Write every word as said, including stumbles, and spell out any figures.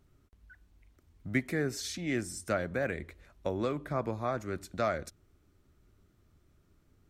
Because she is diabetic, a low-carbohydrate diet